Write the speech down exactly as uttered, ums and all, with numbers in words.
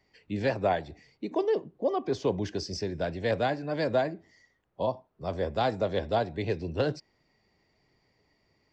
e verdade. E quando, quando a pessoa busca sinceridade e verdade, na verdade, ó, na verdade, da verdade, bem redundante,